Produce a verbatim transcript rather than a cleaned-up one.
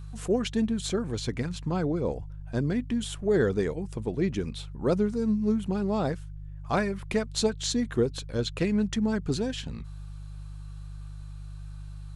forced into service against my will, and made to swear the oath of allegiance rather than lose my life, I have kept such secrets as came into my possession.